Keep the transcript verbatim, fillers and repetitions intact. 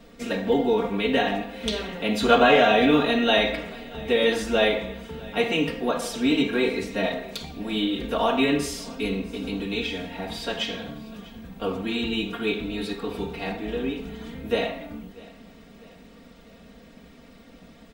like Bogor, Medan, yeah. and Surabaya, you know, and like there's like, I think what's really great is that we, the audience in, in Indonesia have such a, a really great musical vocabulary that